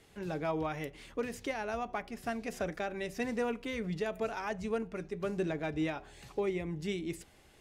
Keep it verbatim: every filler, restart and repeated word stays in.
लगा हुआ है। और इसके अलावा पाकिस्तान के सरकार ने सनी देओल के वीज़ा पर आजीवन प्रतिबंध लगा दिया। ओ एम जी, इस